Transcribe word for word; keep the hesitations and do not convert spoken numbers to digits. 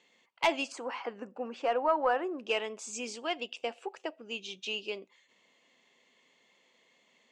ad yettweḥḥed deg umkerwawaren gar n tzizwa deg tafukt akked yijeǧǧigen.